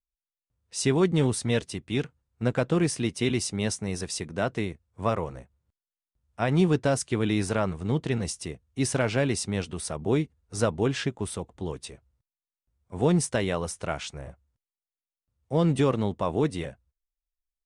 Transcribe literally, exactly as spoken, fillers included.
Сегодня у смерти пир, на который слетелись местные завсегдатые, вороны. Они вытаскивали из ран внутренности и сражались между собой за больший кусок плоти. Вонь стояла страшная. Он дернул поводья,